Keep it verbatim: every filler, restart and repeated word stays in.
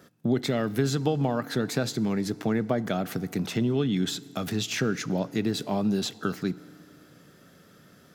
which are visible marks or testimonies appointed by God for the continual use of his church while it is on this earthly